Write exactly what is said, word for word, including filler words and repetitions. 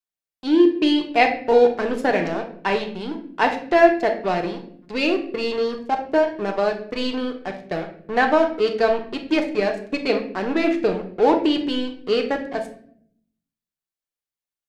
E P F O अनुसरण I D अष्ट चत्वारि द्वे त्रीणि सप्त नव त्रीणि अष्ट नव एकम् इत्यस्य स्थितिम् अन्वेष्टुम् ओ टी पी एतत् अस्ति।